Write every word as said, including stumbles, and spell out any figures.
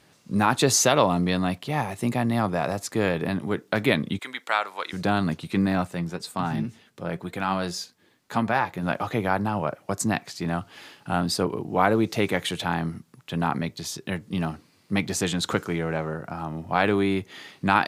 not just settle on being like, yeah, I think I nailed that. That's good. And what, again, you can be proud of what you've done. Like you can nail things. That's fine. Mm-hmm. But like we can always come back and like, okay, God, now what? What's next? You know? Um, so why do we take extra time to not make, dec- or, you know, make decisions quickly or whatever? Um, why do we not